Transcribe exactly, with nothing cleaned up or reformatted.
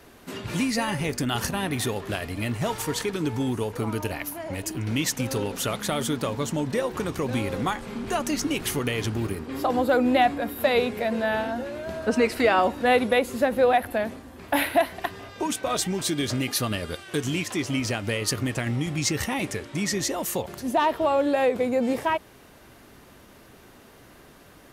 Lisa heeft een agrarische opleiding en helpt verschillende boeren op hun bedrijf. Met een mistitel op zak zou ze het ook als model kunnen proberen. Maar dat is niks voor deze boerin. Het is allemaal zo nep en fake. En, uh... Dat is niks voor jou? Nee, die beesten zijn veel echter. Poespas moet ze dus niks van hebben. Het liefst is Lisa bezig met haar Nubische geiten, die ze zelf fokt. Ze zijn gewoon leuk. Die geiten